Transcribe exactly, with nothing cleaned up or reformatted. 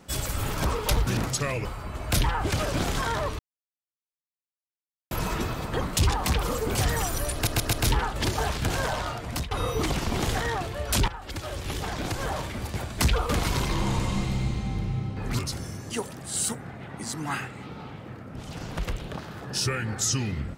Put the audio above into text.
Brutality. Your soul is mine. Shang Tsung.